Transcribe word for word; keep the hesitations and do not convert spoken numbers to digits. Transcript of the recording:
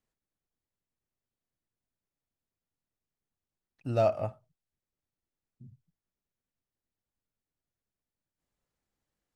لا.